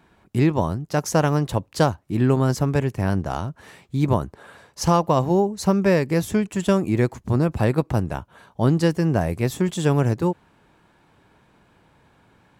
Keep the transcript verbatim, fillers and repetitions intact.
일 번 짝사랑은 접자, 일로만 선배를 대한다. 이 번 사과 후 선배에게 술주정 일 회 쿠폰을 발급한다. 언제든 나에게 술주정을 해도